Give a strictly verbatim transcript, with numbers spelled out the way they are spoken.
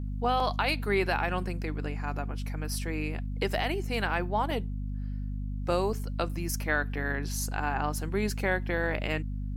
Well, I agree that I don't think they really have that much chemistry. If anything, I wanted both of these characters, uh, Alison Brie's character and